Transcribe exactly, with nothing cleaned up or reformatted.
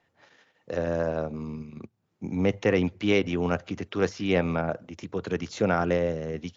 ehm, mettere in piedi un'architettura S I E M di tipo tradizionale